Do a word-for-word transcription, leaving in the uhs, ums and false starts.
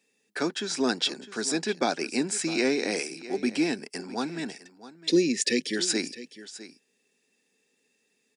Coach's Luncheon, presented by the N C A A, will begin in one minute. Please take your seat.